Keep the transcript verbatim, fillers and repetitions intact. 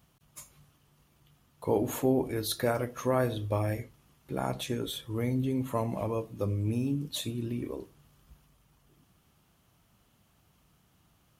Kouffo is characterized by plateaus ranging from above the mean sea level.